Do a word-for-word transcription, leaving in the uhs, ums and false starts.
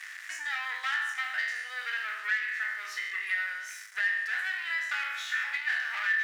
No, last month I took a little bit of a break from posting videos. That doesn't mean I stopped shopping at Dollar